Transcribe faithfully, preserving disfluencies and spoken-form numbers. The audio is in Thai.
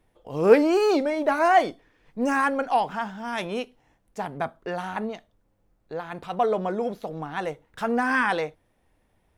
เฮ้ยไม่ได้งานมันออกฮ่าๆอย่างนี้จัดแบบลานเนี่ยลานพระบรมรูปทรงม้าเลยข้างหน้าเลย